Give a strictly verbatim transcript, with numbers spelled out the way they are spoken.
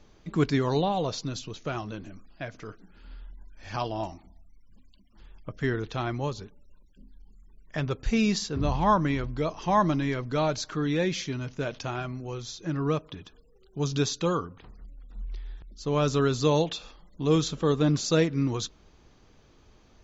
iniquity or lawlessness was found in him. After how long? A period of time was it? And the peace and the harmony of God, harmony of God's creation at that time was interrupted, was disturbed. So as a result, Lucifer, then Satan, was